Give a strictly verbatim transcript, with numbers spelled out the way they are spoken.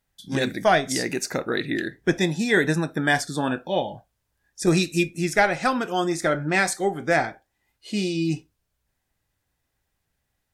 when yeah, he the, fights. Yeah, it gets cut right here. But then here, it doesn't look like the mask is on at all. So he, he, he's got a helmet on. He's got a mask over that. He...